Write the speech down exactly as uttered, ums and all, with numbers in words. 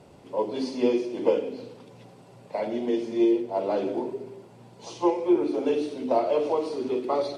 of this year's event, Kanyimezie Alaibo, strongly resonates with our efforts in the past